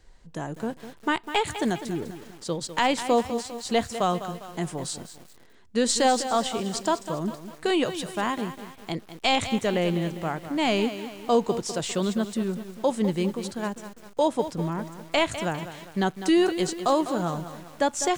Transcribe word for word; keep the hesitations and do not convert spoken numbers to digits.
duiken, maar echte natuur, zoals ijsvogels, slechtvalken en vossen. Dus zelfs als je in de stad woont, kun je op safari. En echt niet alleen in het park. Nee, ook op het station is natuur. Of in de winkelstraat. Of op de markt. Echt waar. Natuur is overal. Dat zegt